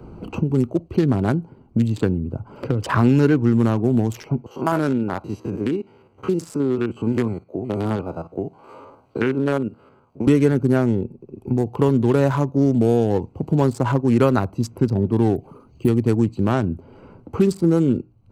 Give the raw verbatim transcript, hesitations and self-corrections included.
충분히 꼽힐 만한 뮤지션입니다. 그렇죠. 장르를 불문하고 뭐 수, 수많은 아티스트들이 프린스를 존경했고 영향을 받았고, 예를 들면 우리에게는 그냥 뭐 그런 노래하고 뭐 퍼포먼스하고 이런 아티스트 정도로 기억이 되고 있지만, 프린스는